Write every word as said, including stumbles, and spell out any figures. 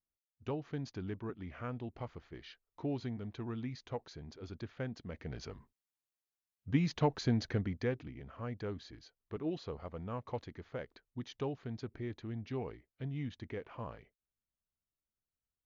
Dolphins deliberately handle pufferfish, causing them to release toxins as a defense mechanism. These toxins can be deadly in high doses, but also have a narcotic effect, which dolphins appear to enjoy and use to get high.